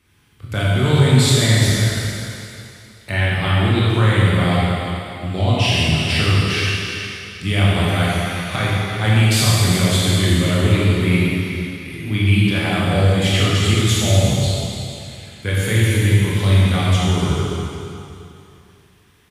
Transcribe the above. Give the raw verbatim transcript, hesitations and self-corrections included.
But that building stands there, and I'm really praying about launching the church. Yeah, like I, I, I need something else to do, but I really believe we need to have all these churches, even small ones, that faithfully proclaim God's word.